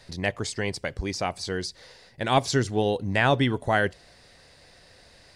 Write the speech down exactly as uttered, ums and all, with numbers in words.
neck restraints by police officers, and officers will now be required